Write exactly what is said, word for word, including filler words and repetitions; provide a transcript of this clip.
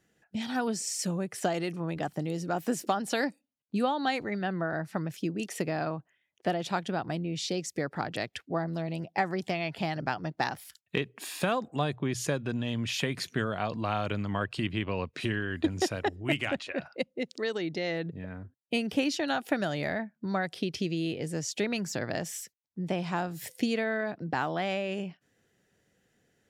Man, I was so excited when we got the news about this sponsor. You all might remember from a few weeks ago that I talked about my new Shakespeare project where I'm learning everything I can about Macbeth. It felt like we said the name Shakespeare out loud and the marquee people appeared and said, we gotcha. It really did. Yeah. In case you're not familiar, Marquee T V is a streaming service. They have theater, ballet,